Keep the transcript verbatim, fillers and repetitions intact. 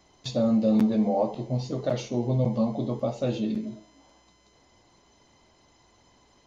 está andando de moto com seu cachorro no banco do passageiro.